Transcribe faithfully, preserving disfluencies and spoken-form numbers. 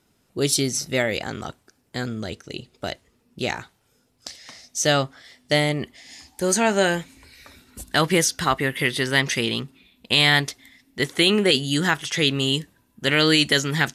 which is very unluck unlikely, but yeah. So then those are the L P S popular characters that I'm trading, and the thing that you have to trade me literally doesn't have